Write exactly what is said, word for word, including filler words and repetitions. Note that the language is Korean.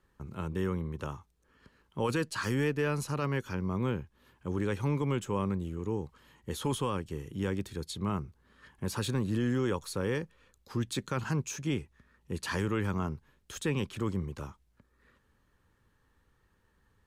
아, 내용입니다. 어제 자유에 대한 사람의 갈망을 우리가 현금을 좋아하는 이유로 소소하게 이야기 드렸지만 사실은 인류 역사의 굵직한 한 축이 자유를 향한 투쟁의 기록입니다.